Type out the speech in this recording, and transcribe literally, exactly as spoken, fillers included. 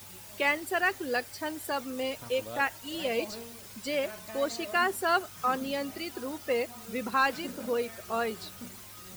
कैंसरक लक्षण सब में एकटा ई अछि जे कोशिका सब अनियंत्रित रूपे विभाजित होइत अछि।